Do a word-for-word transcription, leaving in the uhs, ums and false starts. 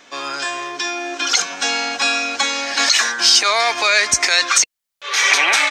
Your words cut